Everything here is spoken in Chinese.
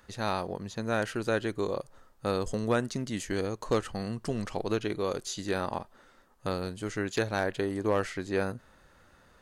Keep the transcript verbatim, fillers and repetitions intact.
一下，我们现在是在这个呃宏观经济学课程众筹的这个期间啊，呃，就是接下来这一段时间，